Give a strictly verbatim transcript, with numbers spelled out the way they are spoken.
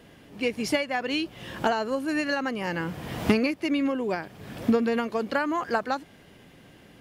dieciséis de abril a las doce de la mañana, en este mismo lugar, donde nos encontramos la plaza.